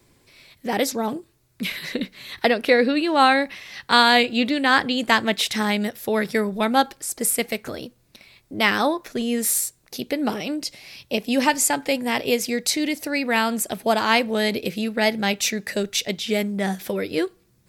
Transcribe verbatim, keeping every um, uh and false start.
That is wrong. I don't care who you are. Uh, you do not need that much time for your warm-up specifically. Now, please keep in mind, if you have something that is your two to three rounds of what I would if you read my True Coach agenda for you,